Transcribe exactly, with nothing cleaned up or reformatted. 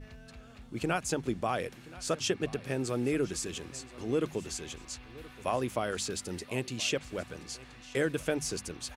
We cannot simply buy it. Such shipment depends on NATO decisions, political decisions, volley fire systems, anti-ship weapons, air defense systems,